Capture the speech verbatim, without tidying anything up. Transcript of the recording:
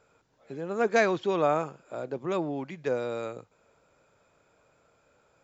there's another guy also lah uh the fellow who did the